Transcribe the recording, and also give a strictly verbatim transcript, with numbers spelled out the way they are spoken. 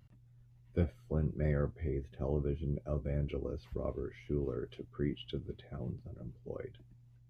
The Flint mayor pays television evangelist Robert Schuller to preach to the town's unemployed.